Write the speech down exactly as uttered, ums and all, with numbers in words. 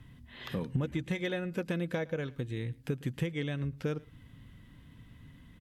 मग तिथे गेल्यानंतर त्यांनी काय करायला पाहिजे, तर तिथे गेल्यानंतर